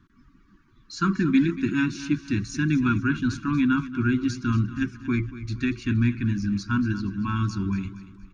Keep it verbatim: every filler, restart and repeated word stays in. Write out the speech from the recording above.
Something beneath the earth shifted, sending vibrations strong enough to register on earthquake detection mechanisms hundreds of miles away.